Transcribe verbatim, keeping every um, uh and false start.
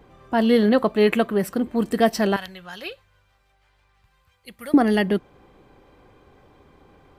పల్లీలని ఒక ప్లేట్లోకి వేసుకొని పూర్తిగా చల్లారనివ్వాలి. ఇప్పుడు మన లడ్డు